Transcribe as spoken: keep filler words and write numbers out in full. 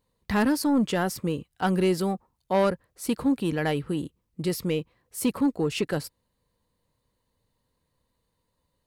اٹھارہ سو انچاس میں انگریزوں اور سکھوں کی لڑائی ہوئی جس میں سکھوں کو شکست